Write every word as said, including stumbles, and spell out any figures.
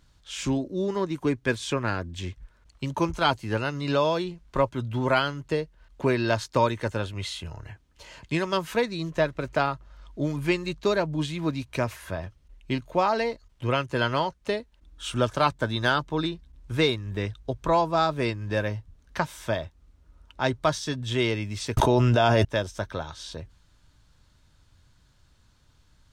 su uno di quei personaggi incontrati da Nanni Loi proprio durante quella storica trasmissione. Nino Manfredi interpreta un venditore abusivo di caffè, il quale durante la notte sulla tratta di Napoli vende o prova a vendere caffè ai passeggeri di seconda e terza classe.